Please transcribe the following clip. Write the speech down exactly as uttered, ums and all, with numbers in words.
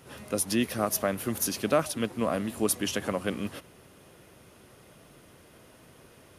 das D K zweiundfünfzig gedacht, mit nur einem Micro-U S B-Stecker noch hinten.